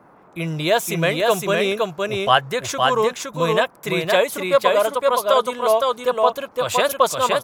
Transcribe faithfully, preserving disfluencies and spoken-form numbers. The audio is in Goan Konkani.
इंडिया सिमेंट कंपनी कंपनी उपाध्यक्ष करून म्हयन्याक त्रेचाळीस रुपया पगाराचो प्रस्ताव दिल्लो तें पत्र कशेंच पचना.